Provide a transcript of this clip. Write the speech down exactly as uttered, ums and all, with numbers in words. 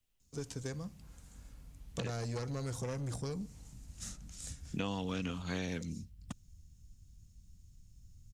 de este tema para ayudarme a mejorar mi juego? No, bueno, eh,